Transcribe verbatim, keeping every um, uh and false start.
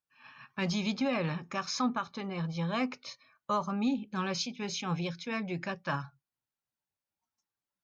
Individuel, car sans partenaire direct, hormis dans la situation virtuelle du kata.